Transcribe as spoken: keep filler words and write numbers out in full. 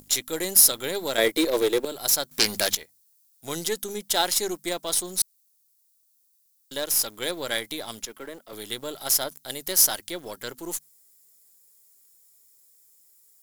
जे कडेन सगळे variety available आसात पेंटाचे, म्हणजे तुम्ही चारशे रुपयापासून जाल्यार सगळे वरायटी आमचे कडेन अवेलेबल आसात आनी ते सारके वॉटरप्रूफ